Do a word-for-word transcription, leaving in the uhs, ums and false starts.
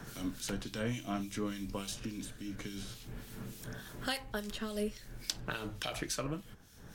Um, so today I'm joined by student speakers. Hi, I'm Charlie. I'm Patrick Sullivan.